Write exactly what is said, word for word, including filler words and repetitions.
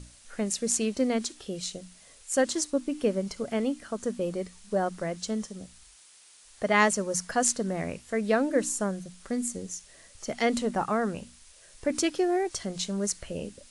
Prince received an education such as would be given to any cultivated, well-bred gentleman. But as it was customary for younger sons of princes to enter the army, particular attention was paid